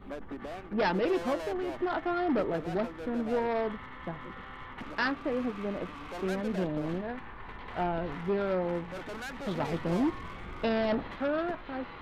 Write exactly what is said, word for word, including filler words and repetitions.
Yeah, maybe culturally it's not fine, but like Western world stuff. Ashe has been expanding uh, Zero's horizon, and her high